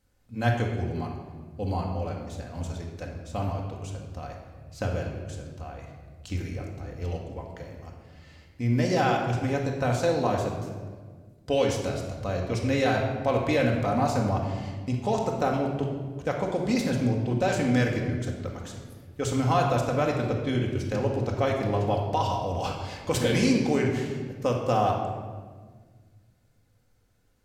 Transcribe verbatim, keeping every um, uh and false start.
näkökulman omaan olemiseen, on se sitten sanoituksen tai sävellyksen tai kirjan tai elokuvan keinoin, niin ne jää, jos me jätetään sellaiset pois tästä, tai jos ne jää paljon pienempään asemaan, niin kohta tämä muuttuu, ja koko bisnes muuttuu täysin merkityksettömäksi, jossa me haetaan sitä välitöntä tyydytystä ja lopulta kaikilla on vaan paha olo, koska niin kuin tota,